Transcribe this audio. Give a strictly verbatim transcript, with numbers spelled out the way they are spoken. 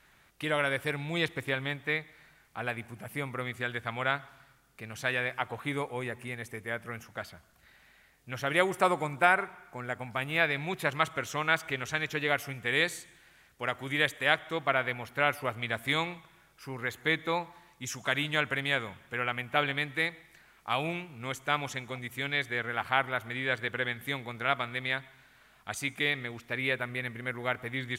Quiero agradecer muy especialmente a la Diputación Provincial de Zamora que nos haya acogido hoy aquí en este teatro en su casa. Nos habría gustado contar con la compañía de muchas más personas que nos han hecho llegar su interés por acudir a este acto para demostrar su admiración, su respeto y su cariño al premiado, pero lamentablemente aún no estamos en condiciones de relajar las medidas de prevención contra la pandemia, así que me gustaría también en primer lugar pedir disculpas